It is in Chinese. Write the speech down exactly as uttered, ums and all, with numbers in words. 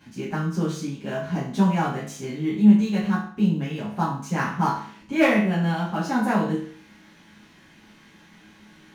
节当作是一个很重要的节日，因为第一个它并没有放假哈，第二个呢，好像在我的